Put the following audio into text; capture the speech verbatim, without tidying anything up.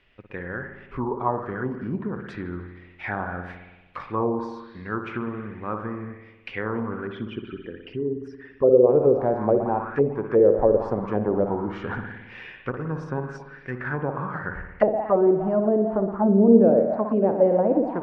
there who are very eager to have close, nurturing, loving, caring relationships with their kids, but a lot of those guys might not think that they are part of some gender revolution. But in a sense, they kind of are. That's Brian Hellman from Promundo talking about their latest